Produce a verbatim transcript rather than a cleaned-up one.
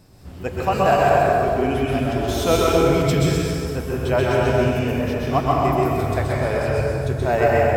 The conduct of the groomsmen was so egregious that the judge believed that they should not endeavour to taxpayers to pay